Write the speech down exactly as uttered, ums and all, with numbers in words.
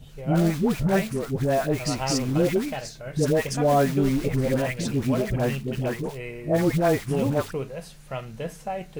Here, right? So that's why we go through this from this side to